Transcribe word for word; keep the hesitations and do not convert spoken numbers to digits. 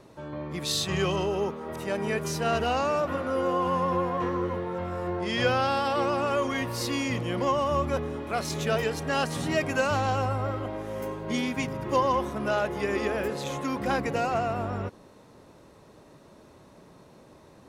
И все тянется давно. Я уйти не мог, прощаясь навсегда. И видит Бог, надеясь, жду когда.